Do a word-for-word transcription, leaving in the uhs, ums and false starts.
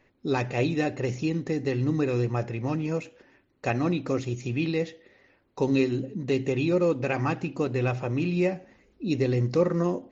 la caída creciente del número de matrimonios canónicos y civiles, con el deterioro dramático de la familia y del entorno